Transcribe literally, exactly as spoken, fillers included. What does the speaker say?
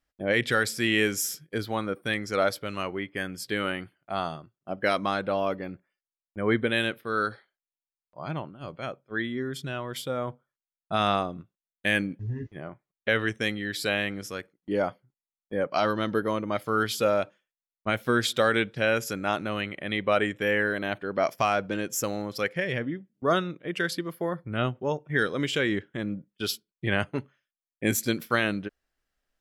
You know, H R C is is one of the things that I spend my weekends doing. Um, I've got my dog, and you know, we've been in it for, well, I don't know, about three years now or so. Um, and mm-hmm. you know, everything you're saying is like, yeah, yep. I remember going to my first uh, my first started test and not knowing anybody there, and after about five minutes, someone was like, "Hey, have you run H R C before?" No. Well, here, let me show you, and just you know, instant friend.